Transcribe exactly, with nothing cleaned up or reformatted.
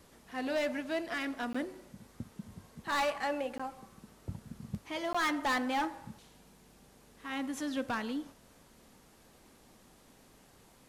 Hello everyone, I am Aman. Hi, I'm Megha. Hello, I'm Tanya. Hi, this is Rupali.